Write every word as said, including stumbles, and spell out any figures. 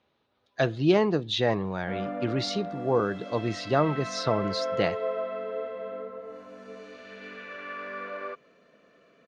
At the end of January he received word of his youngest son's death.